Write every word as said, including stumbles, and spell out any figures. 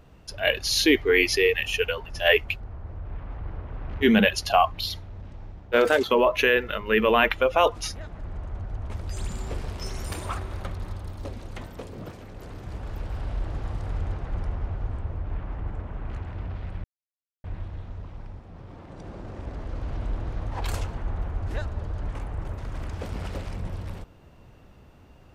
So it's super easy and it should only take two minutes tops. So thanks for watching and leave a like if it helped.